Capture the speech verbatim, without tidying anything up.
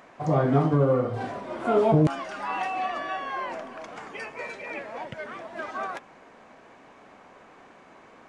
By number four.